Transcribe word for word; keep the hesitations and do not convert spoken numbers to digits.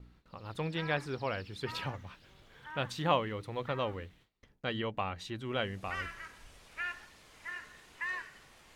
好，那中间应该是后来去睡觉了吧？那七号有从头看到尾，那也有把协助赖云把